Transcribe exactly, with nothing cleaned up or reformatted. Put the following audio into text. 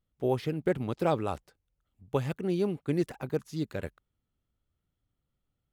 پوشن پیٹھ مہ تراو لتھ ۔ بہٕ ہیٚکہٕ نہٕ یِم کٕنتھ اگر ژٕ یہِ كركھ ۔